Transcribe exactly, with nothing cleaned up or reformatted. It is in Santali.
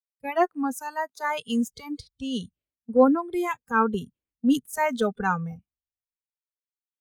ᱠᱚᱫᱚᱠ ᱢᱟᱥᱟᱞᱟ ᱪᱟᱭ ᱤᱱᱥᱴᱮᱱᱴ ᱴᱤ ᱜᱚᱱᱚᱝ ᱨᱮᱭᱟᱜ ᱠᱟᱹᱣᱰᱤ ᱢᱤᱫᱥᱟᱭ ᱡᱚᱯᱲᱟᱣ ᱢᱮ ᱾